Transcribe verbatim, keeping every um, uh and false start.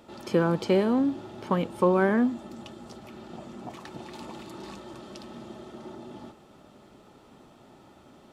two oh two point four,